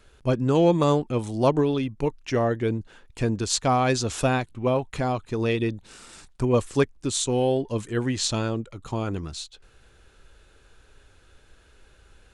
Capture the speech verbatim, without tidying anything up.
But no amount of lubberly book jargon can disguise a fact well calculated to afflict the soul of every sound economist.